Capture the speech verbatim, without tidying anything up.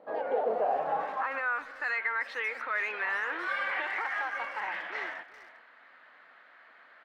I know, pathetic. I'm actually recording them.